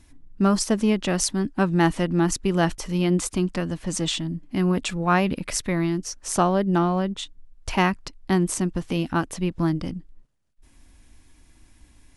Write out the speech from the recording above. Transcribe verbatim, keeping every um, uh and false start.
Most of the adjustment of method must be left to the instinct of the physician, in which wide experience, solid knowledge, tact, and sympathy ought to be blended.